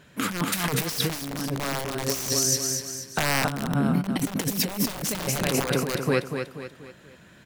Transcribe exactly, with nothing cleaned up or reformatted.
Part of this one was, um, I think the three things I had I worked with